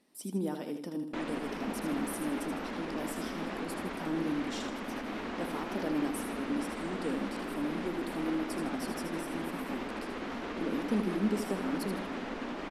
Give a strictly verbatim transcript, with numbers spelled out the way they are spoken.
sieben Jahre älteren Bruder wird Hans Manasse neunzehnhundertachtunddreißig nach Großbritannien geschickt. Der Vater der Manasse-Brüder ist Jude und die Familie wird von den Nationalsozialisten verfolgt. Den Eltern gelingt es für Hans und